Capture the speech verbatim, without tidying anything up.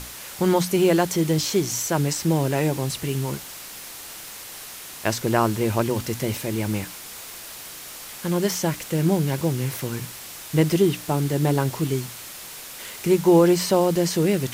Hon måste hela tiden kisa med smala ögonspringor. Jag skulle aldrig ha låtit dig följa med. Han hade sagt det många gånger förr, med drypande melankoli. Grigori sa det så övertygande